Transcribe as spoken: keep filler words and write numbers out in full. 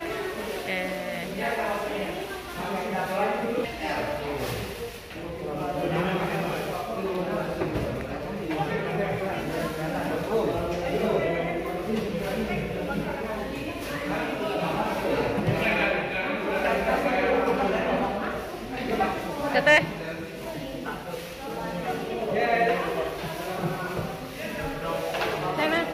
É... Teteh.